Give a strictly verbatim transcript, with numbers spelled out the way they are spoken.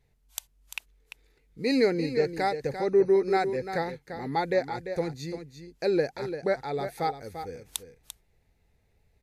Milioni ɖeka teƒeɖoɖo na ɖeka mama ɖe atɔ̃ dzi ele akpe alafa eve.